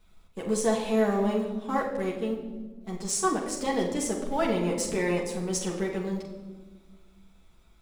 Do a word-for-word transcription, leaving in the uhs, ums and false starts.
It was a harrowing, heartbreaking, and to some extent a disappointing experience for Mister Briggerland.